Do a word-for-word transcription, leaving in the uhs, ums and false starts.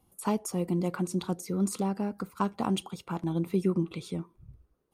Zeitzeugin der Konzentrationslager, gefragte Ansprechpartnerin für Jugendliche.